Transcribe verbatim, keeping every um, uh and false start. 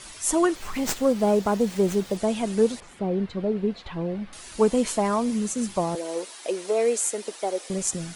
So impressed were they by the visit that they had little to say until they reached home, where they found Missus Barlow a very sympathetic listener.